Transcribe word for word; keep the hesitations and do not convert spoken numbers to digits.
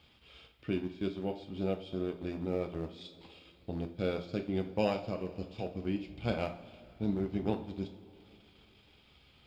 Previous years the wasp has been absolutely murderous on the pears, taking a bite out of the top of each pear, then moving on to this